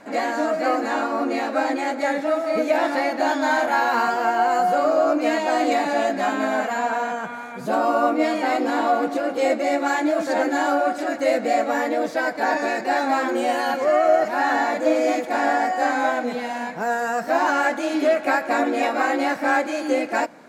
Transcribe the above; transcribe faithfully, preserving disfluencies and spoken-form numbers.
Небо не держу, я же до разуме, я же до разуме. Научу тебе, Ванюша, научу тебе, Ванюша, как ко мне ходить, как ко мне ходить, как ко мне, Ваня, ходите, как